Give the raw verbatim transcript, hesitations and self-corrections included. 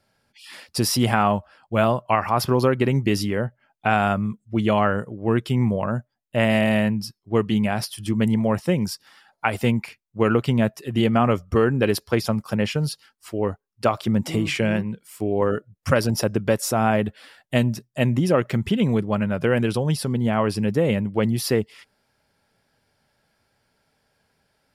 to see how, well, our hospitals are getting busier. Um, we are working more and we're being asked to do many more things. I think we're looking at the amount of burden that is placed on clinicians for documentation, mm-hmm. for presence at the bedside. And, and these are competing with one another. And there's only so many hours in a day. And when you say,